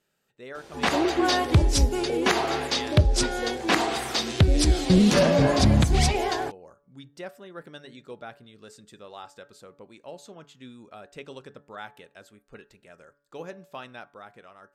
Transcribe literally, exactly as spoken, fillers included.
They are coming We definitely recommend that you go back and you listen to the last episode, but we also want you to uh, take a look at the bracket as we've put it together. Go ahead and find that bracket on our